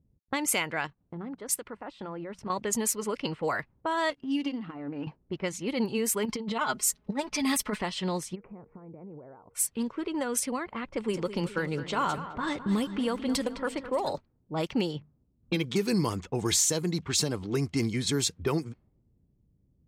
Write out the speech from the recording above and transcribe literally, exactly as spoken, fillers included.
I'm Sandra, and I'm just the professional your small business was looking for. But you didn't hire me because you didn't use LinkedIn Jobs. LinkedIn has professionals you can't find anywhere else, including those who aren't actively looking for a new job, but might be open to the perfect role, like me. In a given month, over seventy percent of LinkedIn users don't...